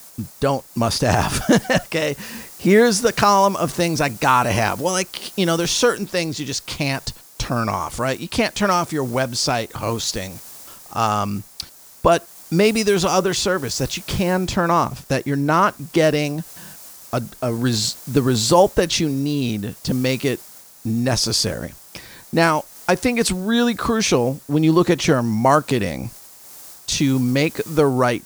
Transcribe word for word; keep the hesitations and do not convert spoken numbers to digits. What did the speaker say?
don't must have. Okay. Here's the column of things I gotta have. Well, like, you know, there's certain things you just can't turn off, right? You can't turn off your website hosting. Um, but maybe there's other service that you can turn off, that you're not getting a, a res, the result that you need to make it necessary. Now, I think it's really crucial when you look at your marketing to make the right